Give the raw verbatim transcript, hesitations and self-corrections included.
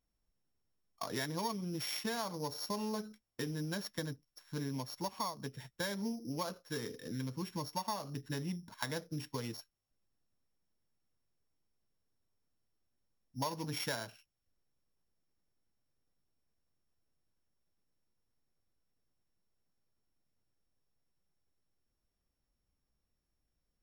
آه، يعني هو من الشعر وصّل لك إن الناس كانت في المصلحة بتحتاجه، ووقت اللي ما فيهوش مصلحة بتناديه بحاجات مش كويسة. برضه بالشعر.